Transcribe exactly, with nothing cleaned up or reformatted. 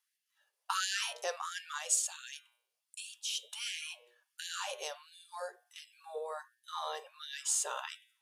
I am on my side. Each day, I am more and more on my side.